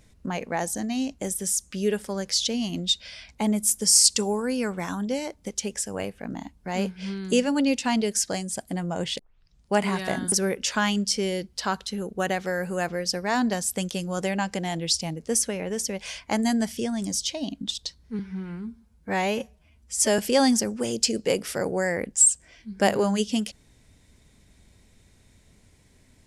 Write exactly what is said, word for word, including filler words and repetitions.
might resonate is this beautiful exchange, and it's the story around it that takes away from it, right? Mm-hmm. Even when you're trying to explain an emotion, what happens is yeah. we're trying to talk to whatever, whoever's around us, thinking, well, they're not going to understand it this way or this way. And then the feeling is changed, mm-hmm. right? So feelings are way too big for words. Mm-hmm. But when we can